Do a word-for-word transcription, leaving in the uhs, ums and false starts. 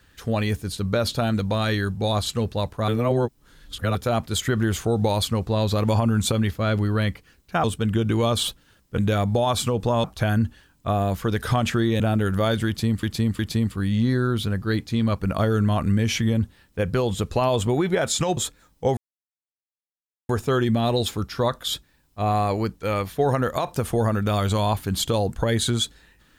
twentieth. It's the best time to buy your Boss snowplow product. And we're got a top distributors for Boss snowplows out of one hundred seventy-five. We rank top. It's been good to us. Been uh, Boss snowplow ten uh, for the country and on their advisory team, free team, free team for years, and a great team up in Iron Mountain, Michigan that builds the plows. But we've got snows over over thirty models for trucks uh, with uh, four hundred up to four hundred dollars off installed prices.